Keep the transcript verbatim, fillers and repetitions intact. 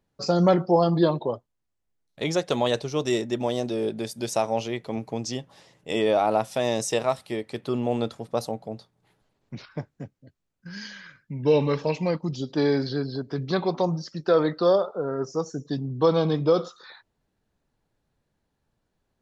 C'est un mal pour un bien, quoi. Exactement, il y a toujours des, des moyens de, de, de s'arranger, comme qu'on dit. Et à la fin, c'est rare que, que tout le monde ne trouve pas son compte. Bon, mais franchement, écoute, j'étais, j'ai- j'étais bien content de discuter avec toi. Euh, ça, c'était une bonne anecdote.